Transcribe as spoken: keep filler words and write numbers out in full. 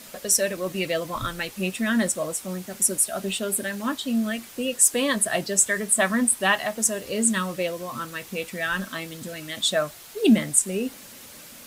episode. It will be available on my Patreon, as well as full-length episodes to other shows that I'm watching, like The Expanse. I just started Severance. That episode is now available on my Patreon. I'm enjoying that show immensely.